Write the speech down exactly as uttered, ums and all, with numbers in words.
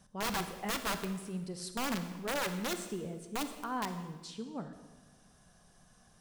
Why does everything seem to swim and grow misty as his eye matured?